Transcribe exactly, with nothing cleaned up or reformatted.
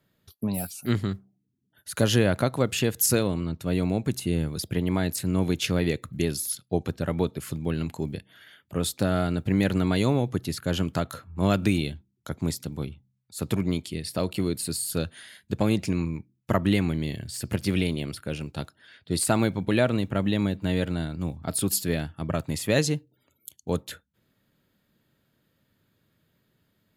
меняться. Мгм. Скажи, а как вообще в целом на твоем опыте воспринимается новый человек без опыта работы в футбольном клубе? Просто, например, на моем опыте, скажем так, молодые, как мы с тобой, сотрудники, сталкиваются с дополнительными проблемами, с сопротивлением, скажем так. То есть самые популярные проблемы это, наверное, ну, отсутствие обратной связи от